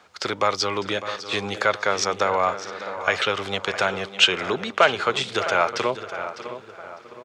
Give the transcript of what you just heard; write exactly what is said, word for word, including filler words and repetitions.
który bardzo lubię. Dziennikarka zadała Eichlerowi pytanie, czy lubi pani chodzić do teatru?